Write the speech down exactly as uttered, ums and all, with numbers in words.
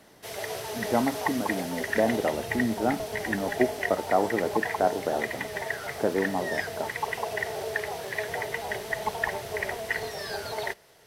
Jo m'estimaria més vendre la quinze i no puc per causa d'aquest carro belga, que Déu maldesca.